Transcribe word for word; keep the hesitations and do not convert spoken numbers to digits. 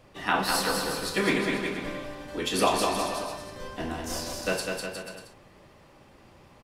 house is doing it, which is awesome. And that's, that's, that's, that's, that's.